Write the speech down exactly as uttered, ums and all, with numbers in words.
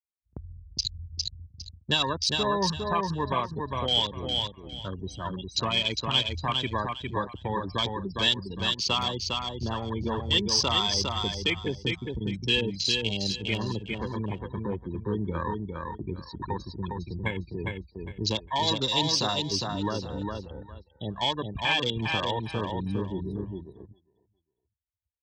Now let's now go, let's talk more about the quality of this helmet. So I, I kind of talked about the forward drive the vents and outside. Side. Now when we go inside, the big difference between this and again, I'm going to compare to the Bringo because it's the closest thing we can compare to. Is that all the inside is leather, and all the paddings are also removable.